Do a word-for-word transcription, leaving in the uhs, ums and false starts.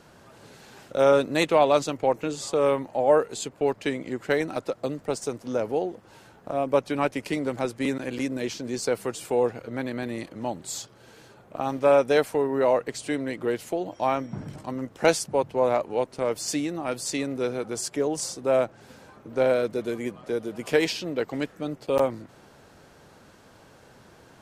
Uh, NATO alliance and partners um, are supporting Ukraine at an unprecedented level, uh, but the United Kingdom has been a lead nation in these efforts for many, many months. And uh, therefore we are extremely grateful. I'm, I'm impressed by what, I, what I've seen. I've seen the, the skills, the, the, the, the, the dedication, the commitment. Um,